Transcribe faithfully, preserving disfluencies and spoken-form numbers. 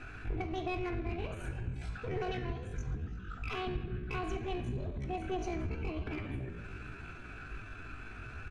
the bigger number is minimized, and as you can see, this gives us the correct answer.